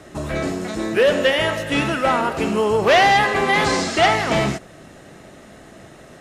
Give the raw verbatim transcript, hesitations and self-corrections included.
They'll dance to the rock and roll. Well,